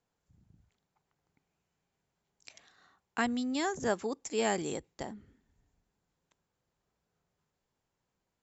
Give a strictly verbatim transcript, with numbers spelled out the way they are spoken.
а меня зовут виолетта